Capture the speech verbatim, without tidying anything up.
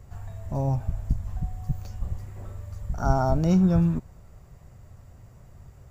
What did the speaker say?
Ồ à ní nhưng